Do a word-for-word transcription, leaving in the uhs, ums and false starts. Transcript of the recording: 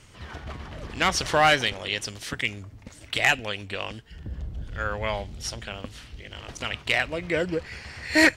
Not surprisingly, it's a freaking Gatling gun. Or, well, some kind of, you know, it's not a Gatling gun, but